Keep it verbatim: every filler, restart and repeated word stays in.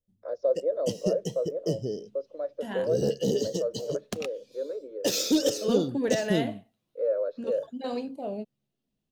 Ah, sozinha não, claro que sozinha não. Se fosse com mais pessoas, tá. Mas sozinha eu acho que eu não iria. Loucura, né? É, eu acho que não, é. Não, então.